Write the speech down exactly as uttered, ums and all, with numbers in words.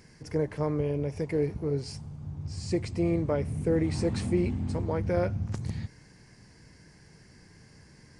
It's going to come in, I think it was sixteen by thirty-six feet, something like that.